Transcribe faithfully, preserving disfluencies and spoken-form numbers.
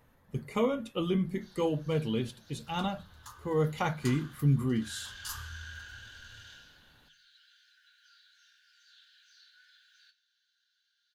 The current Olympic gold medalist is Anna Kourakaki from Greece.